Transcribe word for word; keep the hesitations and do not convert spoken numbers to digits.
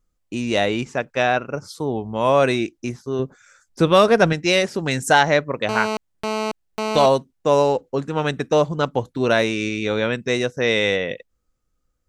y de ahí sacar su humor y, y su... Supongo que también tiene su mensaje porque ajá, todo, todo, últimamente todo es una postura y obviamente ellos se,